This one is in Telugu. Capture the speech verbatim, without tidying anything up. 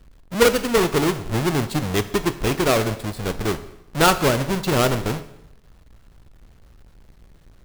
మొదటి మొలకలు భూమి నుంచి నెప్పికి పైకి రావడం చూసినప్పుడు నాకు అనిపించే ఆనందం